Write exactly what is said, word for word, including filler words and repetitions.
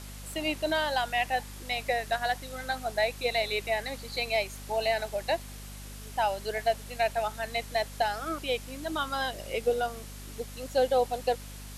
විශ්ව විද්‍යාලය ළමයාටත් මේක ගහලා තිබුණා නම් හොඳයි කියලා එළියට යන විශේෂයෙන් යා ඉස්කෝලේ යනකොට තවදුරටත් ඉතින් රට වහන්නෙත් නැත්තම් ඒකින්ද මම ඒගොල්ලන් බුකින්ග්ස් වලට ඕපන් කර